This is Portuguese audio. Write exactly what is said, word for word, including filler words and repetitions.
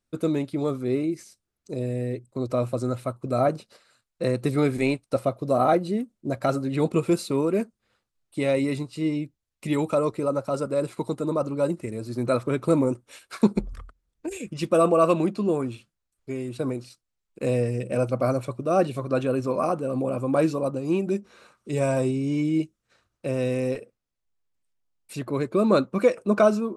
Eu também que uma vez, é, quando eu estava fazendo a faculdade, é, teve um evento da faculdade na casa de uma professora, que aí a gente criou o karaokê lá na casa dela e ficou cantando a madrugada inteira. E às vezes ela ficou reclamando. E tipo, ela morava muito longe. E, justamente, é, ela trabalhava na faculdade, a faculdade era isolada, ela morava mais isolada ainda. E aí é, ficou reclamando. Porque, no caso,